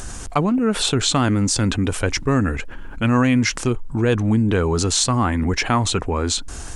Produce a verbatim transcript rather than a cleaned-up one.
I wonder if Sir Simon sent him to fetch Bernard, and arranged the Red Window as a sign which house it was.